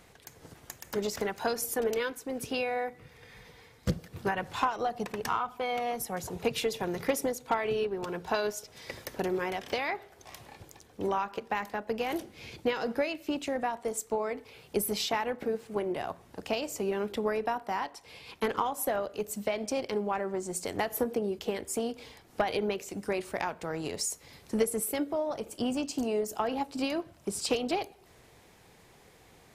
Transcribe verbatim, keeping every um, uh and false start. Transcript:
We're just going to post some announcements here. We've got a potluck at the office or some pictures from the Christmas party we want to post. Put them right up there. Lock it back up again. Now, a great feature about this board is the shatterproof window, okay? So you don't have to worry about that. And also, it's vented and water resistant. That's something you can't see, but it makes it great for outdoor use. So this is simple, it's easy to use. All you have to do is change it,